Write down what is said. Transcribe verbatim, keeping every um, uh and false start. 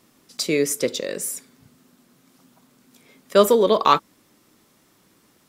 two stitches. Feels a little awkward.